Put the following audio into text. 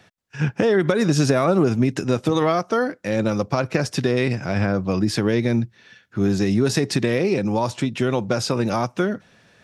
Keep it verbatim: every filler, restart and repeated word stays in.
Hey, everybody. This is Alan with Meet the Thriller Author. And on the podcast today, I have uh, Lisa Reagan, who is a U S A Today and Wall Street Journal bestselling author.